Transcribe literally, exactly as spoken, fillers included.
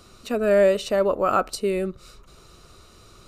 each other, share what we're up to.